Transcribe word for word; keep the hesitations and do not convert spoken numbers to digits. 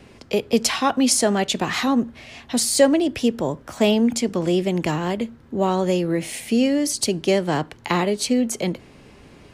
it, it taught me so much about how, how so many people claim to believe in God while they refuse to give up attitudes and